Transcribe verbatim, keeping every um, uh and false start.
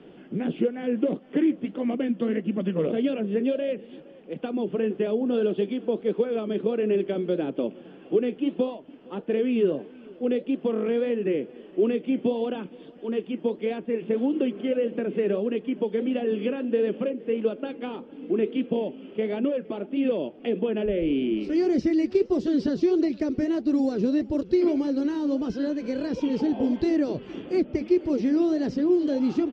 Nacional dos, crítico momento del equipo tricolor. Señoras y señores, estamos frente a uno de los equipos que juega mejor en el campeonato. Un equipo atrevido, un equipo rebelde, un equipo voraz, un equipo que hace el segundo y quiere el tercero, un equipo que mira el grande de frente y lo ataca, un equipo que ganó el partido en buena ley. Señores, el equipo sensación del campeonato uruguayo, Deportivo Maldonado, más allá de que Racing es el puntero, este equipo llegó de la segunda división